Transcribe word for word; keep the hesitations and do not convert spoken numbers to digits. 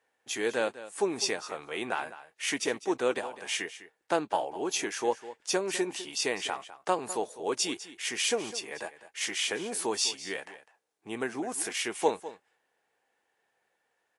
觉得奉献很为难，是件不得了的事，但保罗却说，将身体献上，当作活祭，是圣洁的，是神所喜悦的。你们如此侍奉，